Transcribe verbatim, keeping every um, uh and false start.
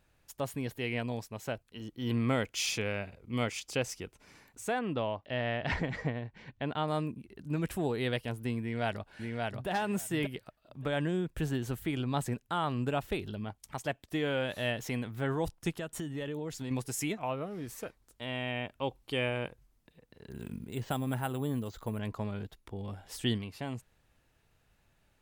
snedsteg jag någonsin har sett i, i merch, uh, merch-träsket. Sen då, eh, en annan, nummer två i veckans Ding Ding Värld då. Ding Värld då. Danzig börjar nu precis att filma sin andra film. Han släppte ju eh, sin Verotica tidigare i år som vi måste se. Ja, det har vi sett. Eh, och eh, i samband med Halloween då så kommer den komma ut på streamingtjänst.